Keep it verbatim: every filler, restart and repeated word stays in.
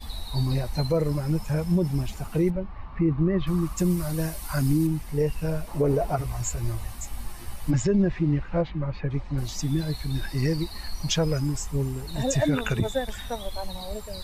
هم يعتبر معناتها مدمج تقريبا، في إدماجهم يتم على عامين ثلاثة ولا أربع سنوات. ما زلنا في نقاش مع شريكنا الاجتماعي في الناحية هذه، وإن شاء الله نوصلوا لاتفاق قريب.